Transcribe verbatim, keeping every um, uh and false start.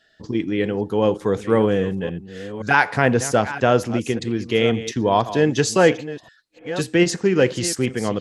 completely and it will go out for a throw in, and that kind of stuff does leak into his game too often. Just like, just basically like he's sleeping on the